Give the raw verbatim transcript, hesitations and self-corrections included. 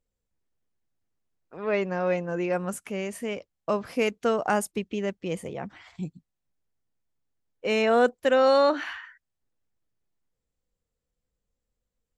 Bueno, bueno, digamos que ese objeto haz pipí de pie se llama. Eh, otro,